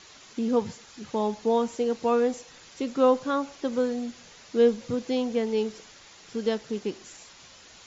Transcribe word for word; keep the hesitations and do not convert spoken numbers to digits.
He hopes for more Singaporeans to grow comfortable with putting their names to their critics.